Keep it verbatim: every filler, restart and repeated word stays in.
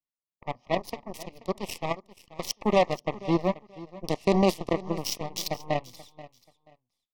Per França aconseguir tot això és correr de perdida de fer més revolucions segments.